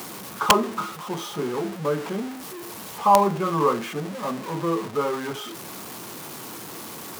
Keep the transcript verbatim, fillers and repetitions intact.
coke for seal making, power generation and other various